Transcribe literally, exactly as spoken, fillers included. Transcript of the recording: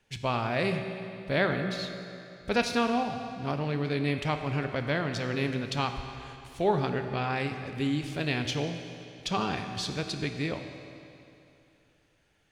by Barron's. But that's not all. Not only were they named top one hundred by Barron's, they were named in the top four hundred by the Financial Times. So that's a big deal.